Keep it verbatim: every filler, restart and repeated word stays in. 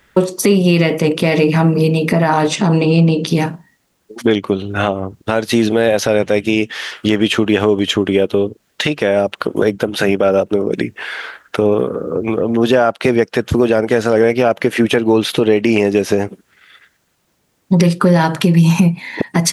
उससे ये रहता है कि अरे हम ये नहीं करा, आज हमने ये नहीं किया। बिल्कुल हाँ, हर चीज में ऐसा रहता है कि ये भी छूट गया वो भी छूट गया। तो ठीक है, आपको एकदम सही बात आपने बोली। तो मुझे आपके व्यक्तित्व को जान के ऐसा लग रहा है कि आपके फ्यूचर गोल्स तो रेडी हैं जैसे। बिल्कुल आपके भी हैं। अच्छा